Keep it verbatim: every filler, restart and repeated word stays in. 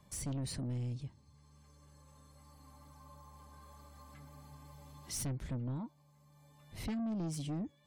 c'est le sommeil. Simplement, fermez les yeux